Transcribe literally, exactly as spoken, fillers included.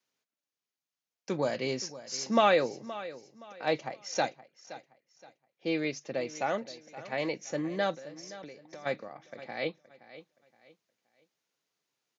The word is smile. Okay, so here is today's sound, okay, and it's another split digraph, okay.